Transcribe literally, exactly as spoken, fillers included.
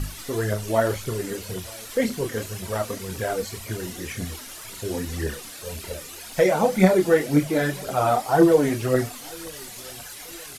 So we have Wire Story here says, Facebook has been grappling with data security issues for years. Okay. Hey, I hope you had a great weekend. Uh, I really enjoyed